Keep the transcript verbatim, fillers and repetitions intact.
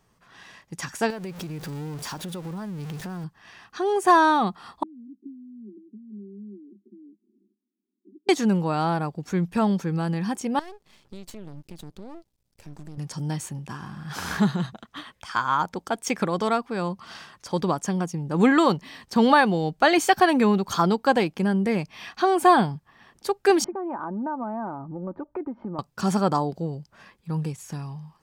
작사가들끼리도 자주적으로 하는 얘기가 항상 해주는 거야 라고 불평 불만을 하지만 일주일 넘게 줘도 결국에는 전날 쓴다. 다 똑같이 그러더라고요. 저도 마찬가지입니다. 물론 정말 뭐 빨리 시작하는 경우도 간혹가다 있긴 한데 항상 조금 시간이 안 남아야 뭔가 쫓기듯이 막 가사가 나오고 이런 게 있어요.